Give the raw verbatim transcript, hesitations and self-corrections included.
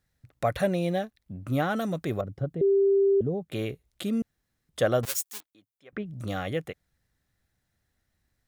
पठनेन ज्ञानमपि वर्धते लोके किं चलदस्ति इत्यपि ज्ञायते ।